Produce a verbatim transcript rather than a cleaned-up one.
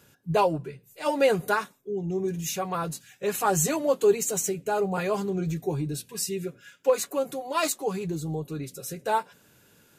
da Uber? É aumentar o número de chamados, é fazer o motorista aceitar o maior número de corridas possível, pois quanto mais corridas o motorista aceitar,